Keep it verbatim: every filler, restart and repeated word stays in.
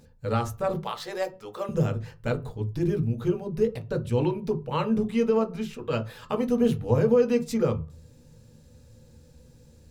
রাস্তার পাশের এক দোকানদার তার খদ্দেরের মুখের মধ্যে একটা জ্বলন্ত পান ঢুকিয়ে দেওয়ার দৃশ্যটা আমি তো বেশ ভয়ে ভয়ে দেখছিলাম।